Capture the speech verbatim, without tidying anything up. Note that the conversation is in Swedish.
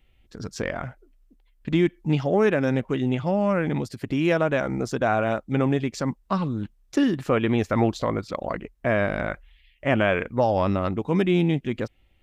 så att säga. För det är ju, ni har ju den energi ni har, ni måste fördela den och sådär. Men om ni liksom alltid följer minsta motståndets lag eh, eller vanan, då kommer det ju inte lyckas.